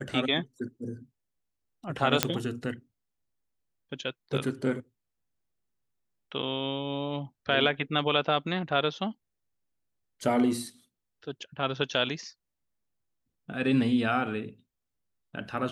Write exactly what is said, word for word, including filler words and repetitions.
ठीक है। अठारह सौ पचहत्तर पचहत्तर पचहत्तर तो पहला कितना बोला था आपने? अठारह सौ चालीस। तो अठारह सौ चालीस। अरे नहीं यार, अठारह